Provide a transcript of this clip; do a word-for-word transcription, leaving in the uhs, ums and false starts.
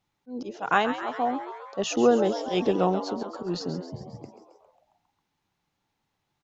die Vereinfachung der Schulmilchregelung zu begrüßen.